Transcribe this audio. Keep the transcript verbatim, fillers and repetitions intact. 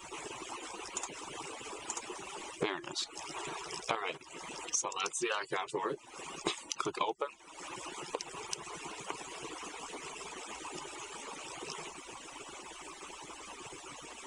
There it is. Alright, so that's the icon for it. Click open.